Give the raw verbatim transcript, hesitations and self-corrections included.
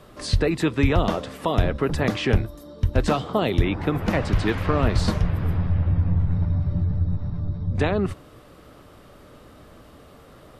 State-of-the-art fire protection at a highly competitive price. Dan